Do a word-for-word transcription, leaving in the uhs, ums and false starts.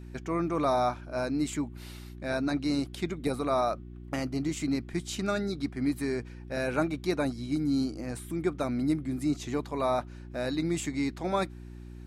Toronto la nishu nangi kirup gazola dendishine pechinani gi pemizu rangi kedan yigini sungyop dan minim gunzin chijo thola lingmishu gi thoma